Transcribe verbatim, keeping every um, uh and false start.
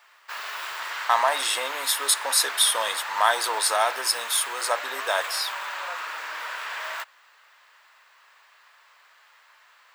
Há mais gênio em suas concepções, mais ousadas em suas habilidades.